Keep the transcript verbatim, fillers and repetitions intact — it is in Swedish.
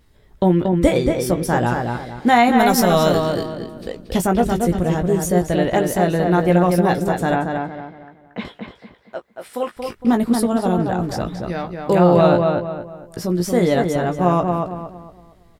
om, om dig, dig som så här, nej, nej men alltså, alltså Cassandra har sig på det här viset eller Elsa eller Nadia eller vad som helst att så här, folk, folk människor sårar varandra också. Ja. Och, och som du säger att så här, vad